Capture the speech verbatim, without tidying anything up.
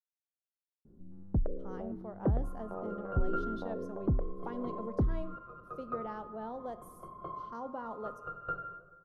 Time for us as in a relationship. So we finally, over time, figured out, well, let's, how about let's